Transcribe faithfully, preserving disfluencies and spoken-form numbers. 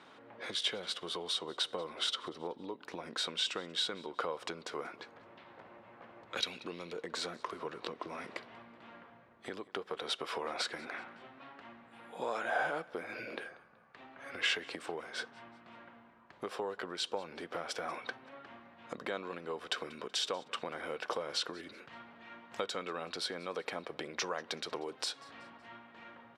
His chest was also exposed, with what looked like some strange symbol carved into it. I don't remember exactly what it looked like. He looked up at us before asking, "What happened?" in a shaky voice. Before I could respond, he passed out. I began running over to him, but stopped when I heard Claire scream. I turned around to see another camper being dragged into the woods.